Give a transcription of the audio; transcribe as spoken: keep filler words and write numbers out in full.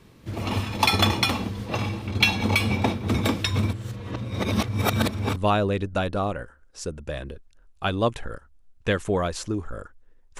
"Violated thy daughter," said the bandit. "I loved her, therefore I slew her.